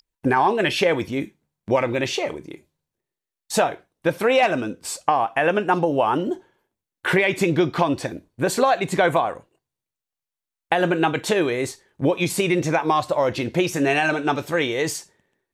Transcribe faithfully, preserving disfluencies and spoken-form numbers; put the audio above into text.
Now I'm going to share with you what I'm going to share with you. So the three elements are element number one, creating good content that's likely to go viral. Element number two is what you seed into that master origin piece. And then element number three is